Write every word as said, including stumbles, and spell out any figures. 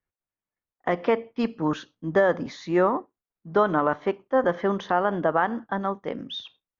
Aquest tipus d'edició dóna l'efecte de fer un salt endavant en el temps.